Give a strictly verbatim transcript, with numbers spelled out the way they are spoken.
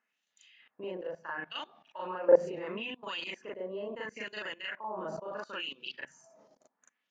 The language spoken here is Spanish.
Mientras tanto, Homer recibe mil bueyes que tenía intención de vender como mascotas olímpicas.